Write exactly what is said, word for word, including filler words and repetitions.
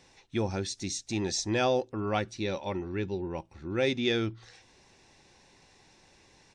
Your host is Tina Snell, right here on Rebel Rock Radio.